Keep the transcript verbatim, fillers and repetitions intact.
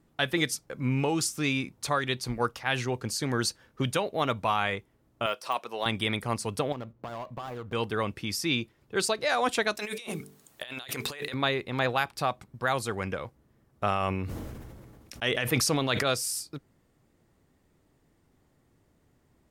I think it's mostly targeted to more casual consumers who don't want to buy a top-of-the-line gaming console, don't want to buy, buy or build their own P C. They're just like, yeah, I want to check out the new game, and I can play it in my in my laptop browser window. Um, I, I think someone like us